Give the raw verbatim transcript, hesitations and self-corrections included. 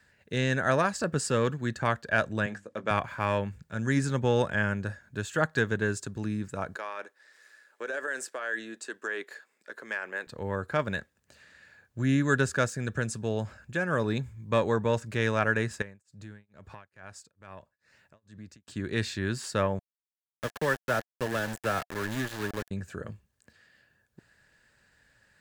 In our last episode, we talked at length about how unreasonable and destructive it is to believe that God would ever inspire you to break a commandment or covenant. We were discussing the principle generally, but we're both gay Latter-day Saints doing a podcast about L G B T Q issues, so of course that's the lens that we're usually looking through.